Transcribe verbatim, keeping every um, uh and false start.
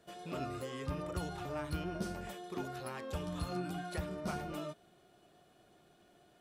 មិនហ៊ានប្រូខ្លាំងព្រោះខ្លាចចង់ភៅចាំង